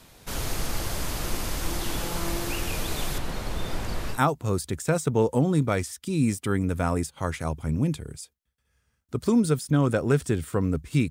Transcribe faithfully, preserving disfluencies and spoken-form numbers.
Outpost accessible only by skis during the valley's harsh alpine winters. The plumes of snow that lifted from the peak